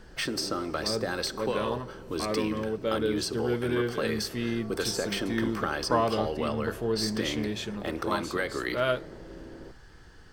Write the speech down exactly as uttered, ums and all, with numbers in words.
section sung by Status Quo was deemed unusable and replaced with a section comprising Paul Weller, Sting, and Glenn Gregory. That